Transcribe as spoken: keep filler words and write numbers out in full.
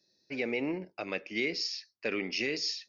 Diàriament, ametllers, tarongers